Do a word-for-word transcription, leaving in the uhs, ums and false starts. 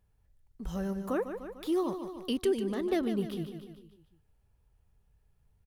ভয়ংকৰ? কিয়? এইটো ইমান দামী নেকি?